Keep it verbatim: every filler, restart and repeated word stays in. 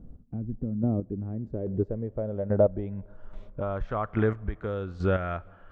As it turned out, in hindsight, the semi-final ended up being uh, short-lived because uh,